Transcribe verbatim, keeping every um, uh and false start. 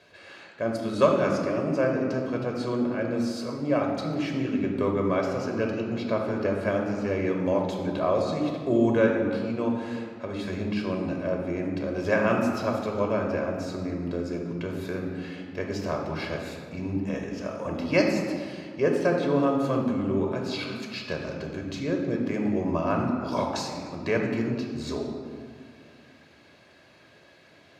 Ganz besonders gern seine Interpretation eines ähm, ja, ziemlich schmierigen Bürgermeisters in der dritten Staffel der Fernsehserie Mord mit Aussicht oder im Kino, habe ich vorhin schon erwähnt, eine sehr ernsthafte Rolle, ein sehr ernstzunehmender, sehr guter Film, der Gestapo-Chef in Elsa. Und jetzt, jetzt hat Johann von Bülow als Schriftsteller debütiert mit dem Roman Roxy und der beginnt so.